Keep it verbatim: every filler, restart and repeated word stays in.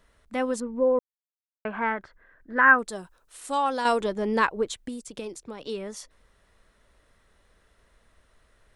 There was a roar in my head, louder, far louder than that which beat against my ears.